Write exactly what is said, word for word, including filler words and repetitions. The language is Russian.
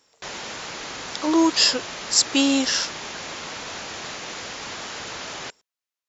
лучше спишь